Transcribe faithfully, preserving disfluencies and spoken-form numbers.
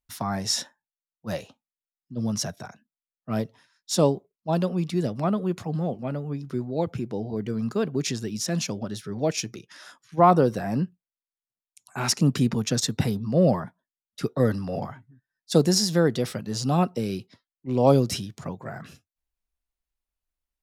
sacrifice way, the one said that, right? So why don't we do that? Why don't we promote? Why don't we reward people who are doing good, which is the essential, what his reward should be, rather than asking people just to pay more to earn more. Mm-hmm. So this is very different. It's not a loyalty program.